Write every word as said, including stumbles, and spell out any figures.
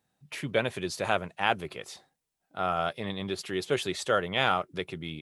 true benefit is to have an advocate uh, in an industry, especially starting out, that could be